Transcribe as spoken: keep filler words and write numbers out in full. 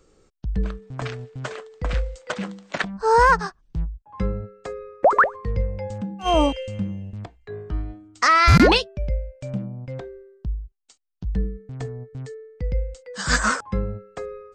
あああめ